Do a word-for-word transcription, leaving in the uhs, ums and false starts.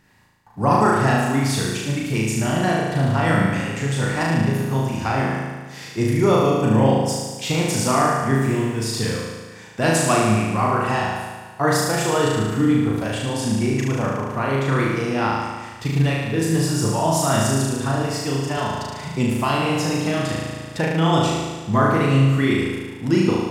Robert Half research indicates nine out of ten hiring managers are having difficulty hiring. If you have open roles, chances are you're feeling this too. That's why you need Robert Half. Our specialized recruiting professionals engage with our proprietary A I to connect businesses of all sizes with highly skilled talent in finance and accounting, technology, marketing and creative, legal,